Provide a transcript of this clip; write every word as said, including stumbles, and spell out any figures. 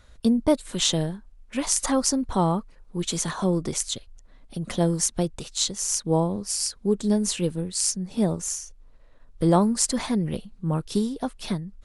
In Bedfordshire, Resthausen Park, which is a whole district, enclosed by ditches, walls, woodlands, rivers and hills, belongs to Henry, Marquis of Kent,